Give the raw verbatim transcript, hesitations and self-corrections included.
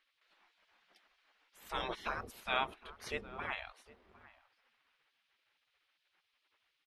Some fat served to cheat buyers.